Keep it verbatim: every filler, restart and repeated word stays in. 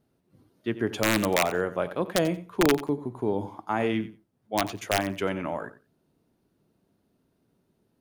dip your toe in the water of like, okay, cool, cool, cool, cool. I want to try and join an org.